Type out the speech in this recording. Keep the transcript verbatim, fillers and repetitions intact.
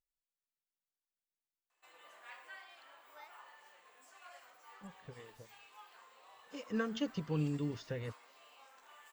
Ho capito. E non c'è tipo un'industria che